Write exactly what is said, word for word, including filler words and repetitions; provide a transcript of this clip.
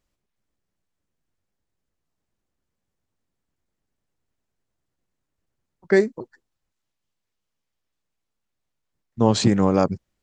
Ok. No, sí, no, la,